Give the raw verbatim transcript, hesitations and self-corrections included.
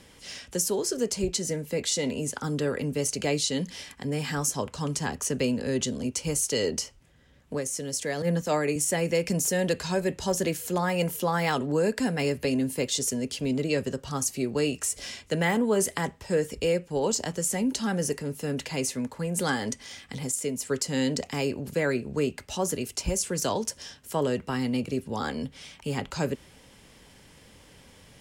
The source of the teacher's infection is under investigation and their household contacts are being urgently tested. Western Australian authorities say they're concerned a COVID-positive fly-in, fly-out worker may have been infectious in the community over the past few weeks. The man was at Perth Airport at the same time as a confirmed case from Queensland and has since returned a very weak positive test result, followed by a negative one. He had COVID.